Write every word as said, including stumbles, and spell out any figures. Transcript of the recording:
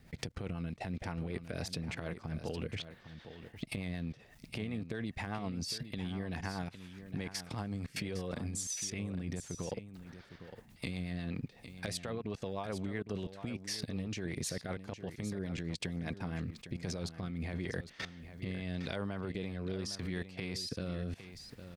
to put on a ten pound weight vest and try to climb boulders. And gaining thirty pounds in a year and a half makes climbing feel insanely difficult. And I struggled with a lot of weird little tweaks and injuries. I got a couple of finger injuries during that time because I was climbing heavier. And I remember getting a really severe case of